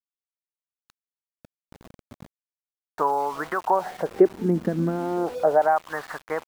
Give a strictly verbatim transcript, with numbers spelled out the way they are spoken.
तो वीडियो को स्किप नहीं करना। अगर आपने स्किप